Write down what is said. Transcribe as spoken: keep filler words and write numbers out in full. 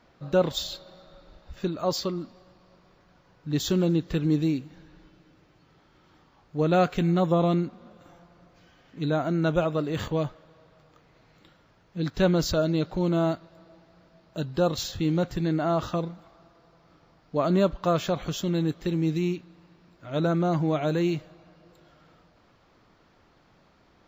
درس في الأصل لسنن الترمذي، ولكن نظرا إلى أن بعض الإخوة التمس أن يكون الدرس في متن آخر وأن يبقى شرح سنن الترمذي على ما هو عليه،